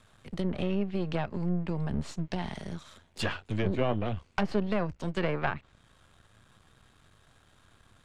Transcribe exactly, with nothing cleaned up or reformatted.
Den eviga ungdomens bär. Ja, det vet ju alla. Alltså låter inte det vackert?